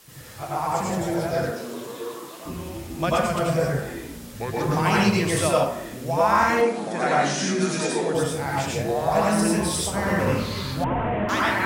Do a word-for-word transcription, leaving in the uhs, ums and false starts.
Option two is better. Much, much better. Reminding yourself, why did I choose this course of action? Why does it inspire me? Why?